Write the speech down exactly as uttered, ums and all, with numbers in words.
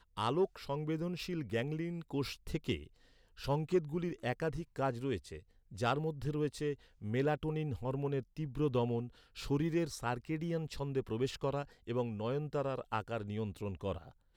আলোক সংবেদনশীল গ্যাংলিয়ন কোষ থেকে সংকেতগুলির একাধিক কাজ রয়েছে, যার মধ্যে রয়েছে মেলাটোনিন হরমোনের তীব্র দমন, শরীরের সার্কেডিয়ান ছন্দে প্রবেশ করা এবং নয়নতারার আকার নিয়ন্ত্রণ করা।